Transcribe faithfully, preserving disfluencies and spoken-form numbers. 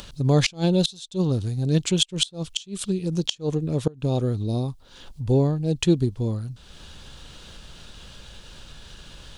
The Marchioness is still living, and interests herself chiefly in the children of her daughter-in-law, born and to be born.